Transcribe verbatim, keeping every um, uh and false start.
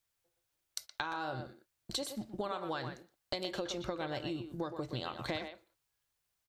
um, just one-on-one, any coaching program that you work with me on, okay?